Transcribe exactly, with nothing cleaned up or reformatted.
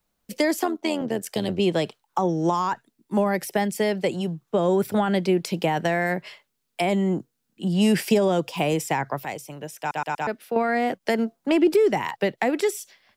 If there's something that's going to be like a lot more expensive that you both want to do together and you feel okay sacrificing the scholarship for it, then maybe do that. But I would just